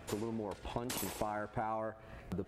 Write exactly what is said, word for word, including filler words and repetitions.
It's a little more punch and firepower. The